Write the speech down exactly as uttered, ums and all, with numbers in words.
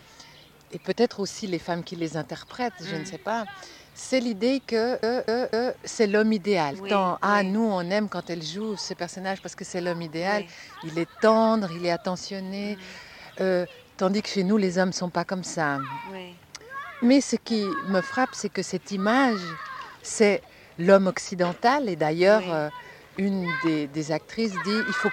et peut-être aussi les femmes qui les interprètent, mmh. je ne sais pas, c'est l'idée que euh, euh, euh, c'est l'homme idéal. Oui, Tant, oui. Ah, nous, on aime quand elle joue ce personnage parce que c'est l'homme idéal. Oui. Il est tendre, il est attentionné. Mmh. Euh, tandis que chez nous, les hommes ne sont pas comme ça. Oui. Mais ce qui me frappe, c'est que cette image, c'est l'homme occidental. Et d'ailleurs, oui. euh, une des, des actrices dit il faut